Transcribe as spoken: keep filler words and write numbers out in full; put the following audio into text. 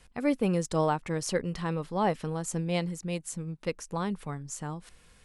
Everything is dull after a certain time of life unless a man has made some fixed line for himself.